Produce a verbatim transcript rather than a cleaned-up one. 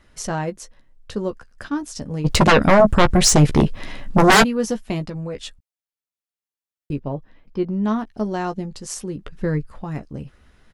Besides, to look constantly to their own proper safety, Milady was a phantom which people did not allow them to sleep very quietly.